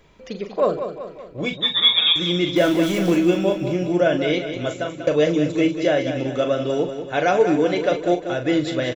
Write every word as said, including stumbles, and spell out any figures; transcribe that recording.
Tegeko wi iyi miryango yimuriwemo nk'ingurane ku masambu yabo yahinzwe icyayi mu Rugabano haraho biboneka ko abenshi